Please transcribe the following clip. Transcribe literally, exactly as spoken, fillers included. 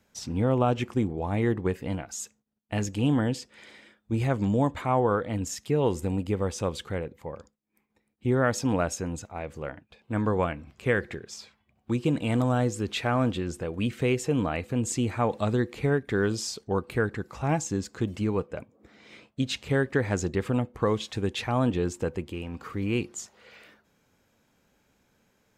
It's neurologically wired within us. As gamers, we have more power and skills than we give ourselves credit for. Here are some lessons I've learned. Number one, characters. We can analyze the challenges that we face in life and see how other characters or character classes could deal with them. Each character has a different approach to the challenges that the game creates.